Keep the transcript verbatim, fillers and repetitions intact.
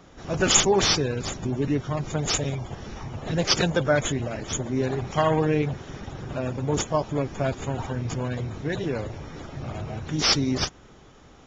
other sources, do video conferencing, and extend the battery life. So we are empowering uh, the most popular platform for enjoying video, uh, P Cs.